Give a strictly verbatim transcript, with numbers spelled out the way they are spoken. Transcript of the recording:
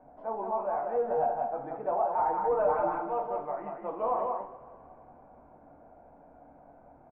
مش اول مره يعملها، قبل كده وقع المولد عند اتناشر رئيس طلعه.